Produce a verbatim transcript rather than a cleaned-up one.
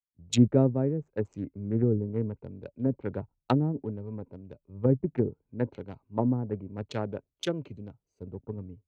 Zika virus ꯑꯁꯤ ꯃꯤꯔꯣꯜꯂꯤꯉꯩ ꯃꯇꯝꯗ ꯅꯠꯇ꯭ꯔꯒ ꯑꯉꯥꯡ ꯎꯅꯕ ꯃꯇꯝꯗ ꯚꯔꯇꯤꯀꯦꯜ ꯅꯠꯇ꯭ꯔꯒ ꯃꯃꯥꯗꯒꯤ ꯃꯆꯥꯗ ꯆꯪꯈꯤꯗꯨꯅ ꯁꯟꯗꯣꯛꯄ ꯉꯝꯃꯤ꯫